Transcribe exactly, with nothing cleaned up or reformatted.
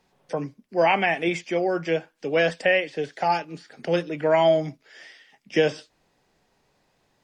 from where I'm at in East Georgia, the West Texas, cotton's completely grown. Just